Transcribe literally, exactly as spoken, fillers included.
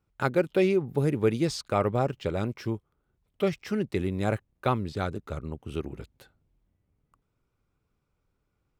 اگر تۄہہِ وٕہٕرِ ؤرِیَس کارٕبار چلان چھُ، تۄہہِ چھُنہٕ تیٚلہِ نیرخ کم زیادٕ کرنُک ضروٗرت۔